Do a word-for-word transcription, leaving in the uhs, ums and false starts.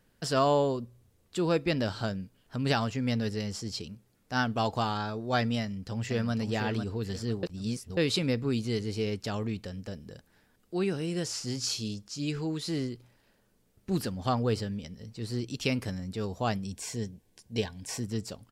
那时候就会变得很很不想要去面对这件事情。当然包括外面同学们的压力，或者是我对于性别不一致的这些焦虑等等的。我有一个时期几乎是不怎么换卫生棉的，就是一天可能就换一次两次这种。